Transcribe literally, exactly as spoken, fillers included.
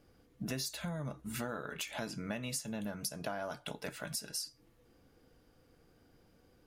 This term "verge" has many synonyms and dialectal differences.